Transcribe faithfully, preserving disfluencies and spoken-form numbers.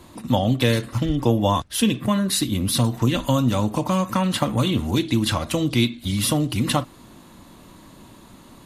網嘅通告話，孫力軍涉嫌受賄一案由國家監察委員會調查終結，移送檢察。